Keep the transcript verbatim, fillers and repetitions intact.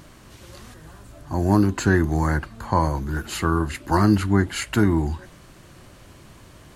I want a table at a pub that serves Brunswick stew.